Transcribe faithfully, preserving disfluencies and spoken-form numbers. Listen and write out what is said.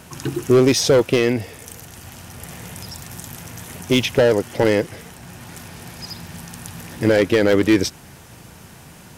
really soak in each garlic plant. And I, again, I would do this